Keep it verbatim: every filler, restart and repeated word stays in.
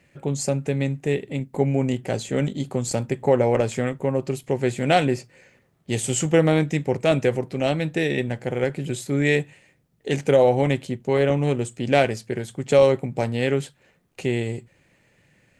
constantemente en comunicación y constante colaboración con otros profesionales. Y esto es supremamente importante. Afortunadamente, en la carrera que yo estudié, el trabajo en equipo era uno de los pilares, pero he escuchado de compañeros que